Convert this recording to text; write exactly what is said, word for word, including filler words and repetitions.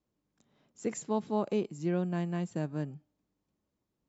six four four eight zero nine nine seven